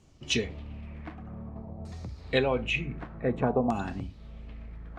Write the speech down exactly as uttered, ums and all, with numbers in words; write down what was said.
Oggi. E l'oggi è già domani.